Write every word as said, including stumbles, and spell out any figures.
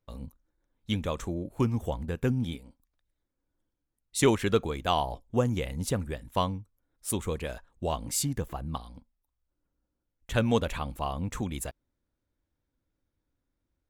映照出昏黄的灯影。锈蚀的轨道蜿蜒向远方，诉说着往昔的繁忙。沉默的厂房矗立在